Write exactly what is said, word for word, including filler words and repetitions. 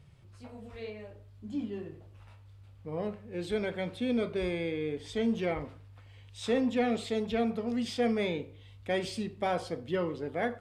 Si vous voulez... Euh... Dis-le. Bon, és una canzone de Saint-Jean. Saint-Jean, Saint-Jean, trovi sa me, che si passa biose, va?